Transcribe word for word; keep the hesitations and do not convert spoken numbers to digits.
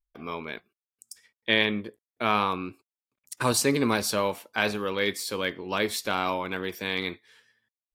moment. And um, I was thinking to myself as it relates to like lifestyle and everything. And